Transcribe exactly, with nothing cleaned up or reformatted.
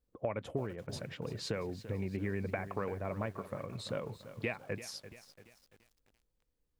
auditorium, essentially. So they need to hear you in the back row without a microphone. So yeah, it's